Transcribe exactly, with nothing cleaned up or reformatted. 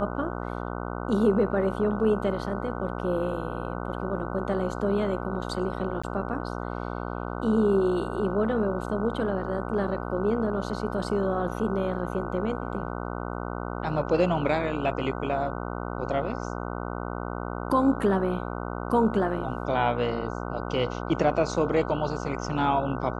Papa, y me pareció muy interesante porque, porque bueno, cuenta la historia de cómo se eligen los papas. Y, y bueno, me gustó mucho, la verdad la recomiendo. No sé si tú has ido al cine recientemente. ¿Me puede nombrar la película otra vez? Cónclave. Cónclave. Cónclaves, ok. Y trata sobre cómo se selecciona un papa